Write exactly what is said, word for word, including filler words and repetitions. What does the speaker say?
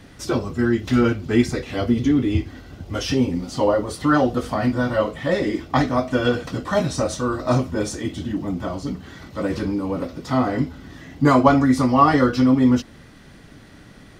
Still a very good, basic, heavy-duty machine. So I was thrilled to find that out. Hey, I got the, the predecessor of this H D one thousand, but I didn't know it at the time. Now, one reason why our Janome machine